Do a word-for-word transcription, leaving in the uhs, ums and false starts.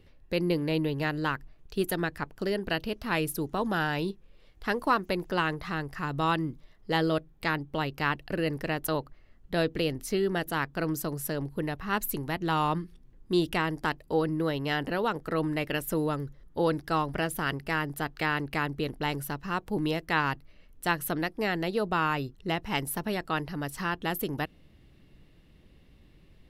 เป็นหนึ่งในหน่วยงานหลักที่จะมาขับเคลื่อนประเทศไทยสู่เป้าหมายทั้งความเป็นกลางทางคาร์บอนและลดการปล่อยก๊าซเรือนกระจกโดยเปลี่ยนชื่อมาจากกรมส่งเสริมคุณภาพสิ่งแวดล้อมมีการตัดโอนหน่วยงานระหว่างกรมในกระทรวงโอนกองประสานการจัดการการเปลี่ยนแปลงสภาพภูมิอากาศจากสำนักงานนโยบายและแผนทรัพยากรธรรมชาติและสิ่งแวด